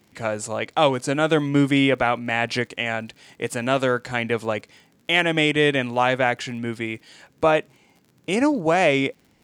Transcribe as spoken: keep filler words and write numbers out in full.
because like, oh, it's another movie about magic and it's another kind of like animated and live action movie. But in a way,